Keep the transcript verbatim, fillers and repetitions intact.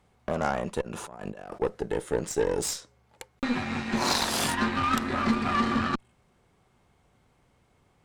and I intend to find out what the difference is.